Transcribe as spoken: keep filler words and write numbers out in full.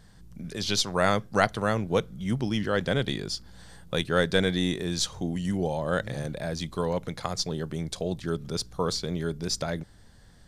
is just wrap, wrapped around what you believe your identity is. Like, your identity is who you are, and as you grow up and constantly are being told you're this person, you're this diagnosis,